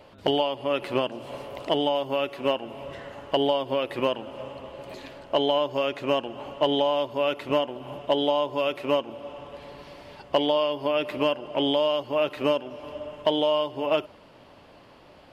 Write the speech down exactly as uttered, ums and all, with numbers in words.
الله أكبر الله أكبر الله أكبر الله أكبر الله أكبر الله أكبر الله أكبر الله أكبر الله أكبر.